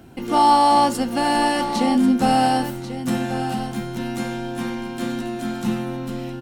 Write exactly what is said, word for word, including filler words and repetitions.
It was a virgin birth.